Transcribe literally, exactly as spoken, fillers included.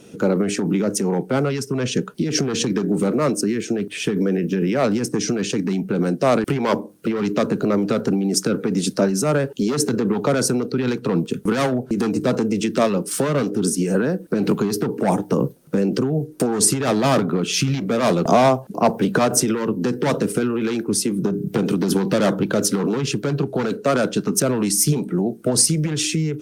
care avem și obligație europeană, este un eșec. E și un eșec de guvernanță, e și un eșec managerial, este și un eșec de implementare. Prima prioritate când am intrat în minister pe digitalizare este deblocarea semnăturii electronice. Vreau identitate digitală fără întârziere, pentru că este o poartă pentru folosirea largă și liberală a aplicațiilor de toate felurile, inclusiv de, pentru dezvoltarea aplicațiilor noi și pentru conectarea cetățeanului simplu, posibil și